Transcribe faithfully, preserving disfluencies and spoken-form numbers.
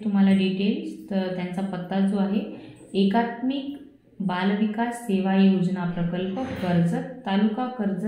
तुम्हाला डिटेल्स, तर त्यांचा पत्ता जो आहे एकात्मिक बालविकास सेवा योजना प्रकल्प कर्जत, तालुका कर्जत